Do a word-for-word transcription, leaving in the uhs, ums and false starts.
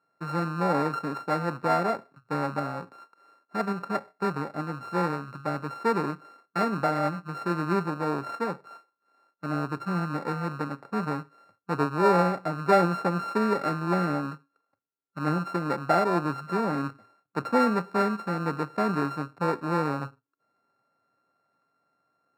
even more since they had brought up thereabouts, having crept thither unobserved by the city and by the City-Weaver's ships, and all the time that it had been a quiver with a roar of guns from sea and land, announcing that battle was joined between the French and the defenders of Port Royal.